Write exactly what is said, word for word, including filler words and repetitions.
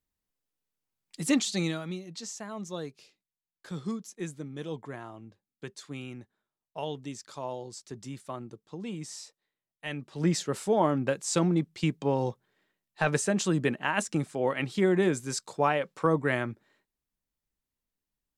It's interesting, you know, I mean, it just sounds like Cahoots is the middle ground between all of these calls to defund the police and police reform that so many people have essentially been asking for. And here it is, this quiet program